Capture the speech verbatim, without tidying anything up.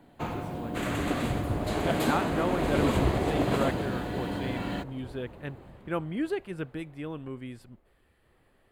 Not knowing that it was the same director or same music. And, you know, music is a big deal in movies.